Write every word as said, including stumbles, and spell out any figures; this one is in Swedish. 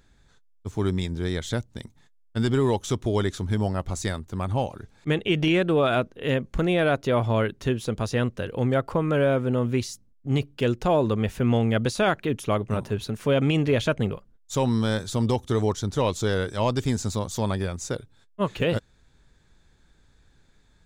då får du mindre ersättning. Men det beror också på liksom hur många patienter man har. Men är det då att, eh, ponera att jag har tusen patienter. Om jag kommer över någon viss nyckeltal då med för många besök utslag på några ja. tusen, får jag mindre ersättning då? Som, eh, som doktor och vårdcentral så är det, ja, det finns en så, sådana gränser. Okej. Okay.